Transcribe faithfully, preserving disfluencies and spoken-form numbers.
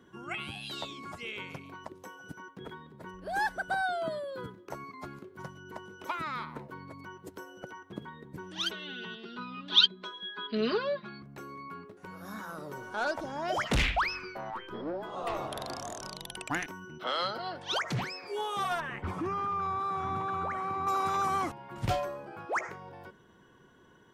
Crazy! Woohoo! Pow! Hmm? Wow. Okay. Whoa. Huh? What?